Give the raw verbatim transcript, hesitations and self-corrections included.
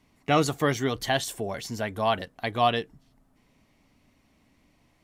That was the first real test for it since I got it. I got it